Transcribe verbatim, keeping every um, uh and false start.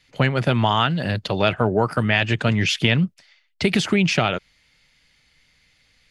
Point with Iman uh, to let her work her magic on your skin. Take a screenshot of